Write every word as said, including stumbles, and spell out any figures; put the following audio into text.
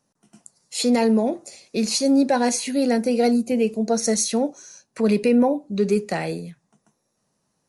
Finalement, il finit par assurer l'intégralité des compensations pour les paiements de détail.